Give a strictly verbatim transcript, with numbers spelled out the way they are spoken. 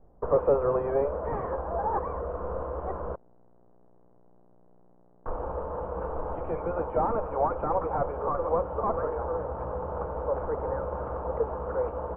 Bus says we're leaving. You can visit John if you want. John will be happy to talk to us. I'm freaking out. This is great.